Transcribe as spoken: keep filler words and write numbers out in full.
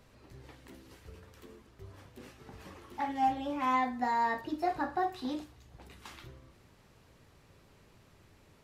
And then we have the Pizza Papa Peep.